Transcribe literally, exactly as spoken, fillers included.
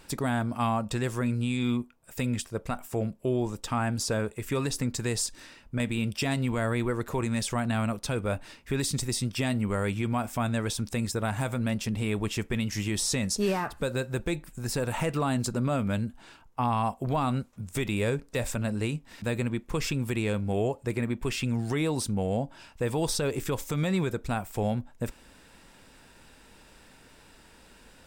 Instagram are delivering new things to the platform all the time. So if you're listening to this maybe in January, we're recording this right now in October. If you're listening to this in January, you might find there are some things that I haven't mentioned here which have been introduced since. Yeah. But the, the big the sort of headlines at the moment are, one, video, definitely. They're going to be pushing video more. They're going to be pushing Reels more. They've also, if you're familiar with the platform, they've